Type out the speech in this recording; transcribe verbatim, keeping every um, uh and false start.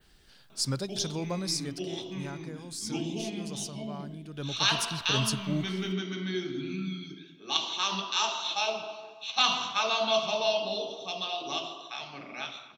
Jsme teď před volbami svědky nějakého silnějšího zasahování do demokratických principů.